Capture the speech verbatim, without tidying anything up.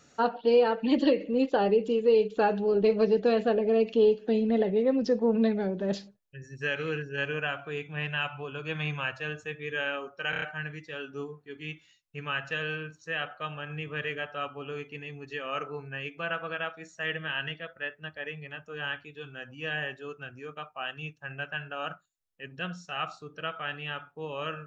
आपने आपने तो इतनी सारी चीजें एक साथ बोल दी, मुझे तो ऐसा लग रहा है कि एक महीने लगेगा मुझे घूमने में उधर। जरूर जरूर, आपको एक महीना आप बोलोगे मैं हिमाचल से फिर अ, उत्तराखंड भी चल दूं, क्योंकि हिमाचल से आपका मन नहीं भरेगा तो आप बोलोगे कि नहीं मुझे और घूमना है। एक बार आप अगर आप इस साइड में आने का प्रयत्न करेंगे ना, तो यहाँ की जो नदियां है, जो नदियों का पानी ठंडा ठंडा और एकदम साफ सुथरा पानी आपको और